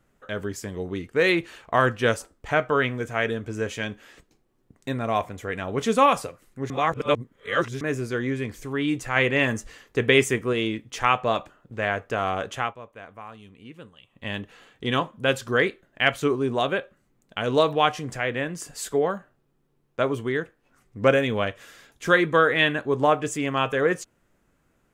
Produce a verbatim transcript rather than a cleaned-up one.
every single week. They are just peppering the tight end position in that offense right now, which is awesome. Which is they're using three tight ends to basically chop up that uh, chop up that volume evenly, and you know that's great. Absolutely love it. I love watching tight ends score. That was weird, but anyway, Trey Burton, would love to see him out there. It's